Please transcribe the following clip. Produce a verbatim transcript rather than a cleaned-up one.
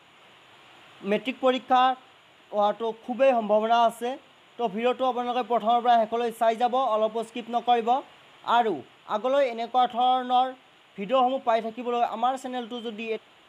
Matric পৰীক্ষা হোৱাটো খুবেই সম্ভাৱনা আছে। তো ভিডিঅ'টো আপোনালোকে প্ৰথমৰ পৰা শেষলৈ চাই যাব, অলপো স্কিপ নকৰিব। আৰু আগলৈ এনেকুৱা ধৰণৰ ভিডিঅ'সমূহ পাই থাকিবলৈ আমাৰ চেনেলটো যদি